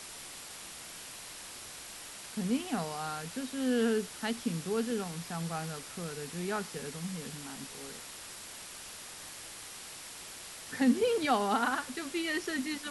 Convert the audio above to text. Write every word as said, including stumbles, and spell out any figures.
肯定有啊，就是还挺多这种相关的课的，就是要写的东西也是蛮多的。肯定有啊，就毕业设计师